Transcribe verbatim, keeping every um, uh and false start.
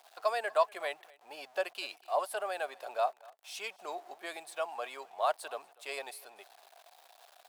రకమైన డాక్యుమెంట్ మీ ఇద్దరికీ అవసరమైన విధంగా షీట్ను ఉపయోగించడం మరియు మార్చడం చేయనిస్తుంది.